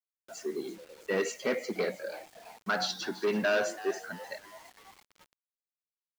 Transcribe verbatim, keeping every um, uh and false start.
city, they escape together, much to Bindar's discontent.